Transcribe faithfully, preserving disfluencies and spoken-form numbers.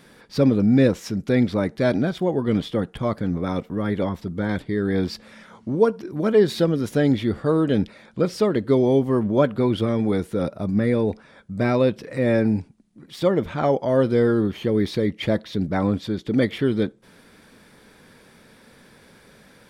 some of the myths and things like that. And that's what we're going to start talking about right off the bat here is what what is some of the things you heard, and let's sort of go over what goes on with a, a mail ballot and sort of how are there, shall we say, checks and balances to make sure that